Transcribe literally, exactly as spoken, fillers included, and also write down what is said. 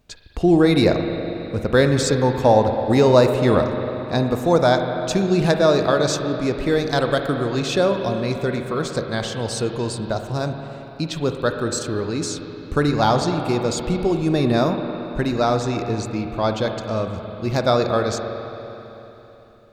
Pool Radio, with a brand new single called Real Life Hero. And before that, two Lehigh Valley artists will be appearing at a record release show on May thirty-first at National Sokos in Bethlehem, each with records to release. Pretty Lousy gave us People You May Know. Pretty Lousy is the project of Lehigh Valley artist